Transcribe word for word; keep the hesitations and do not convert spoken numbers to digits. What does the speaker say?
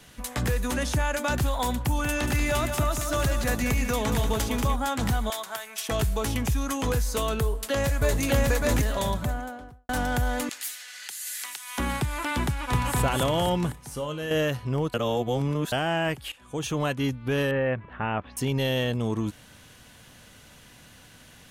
بدون شربت و آمپول بیا تا سال جدید و ما باشیم با هم هماهنگ، شاد باشیم شروع سالو غیر بدیم بدون آهنگ. سلام، سال نو در آبان روشک، خوش اومدید به هفتین نوروز.